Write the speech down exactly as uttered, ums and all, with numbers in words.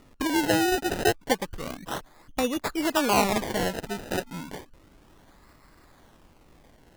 to the descriptive appearance by which we have allowed ourselves to be threatened.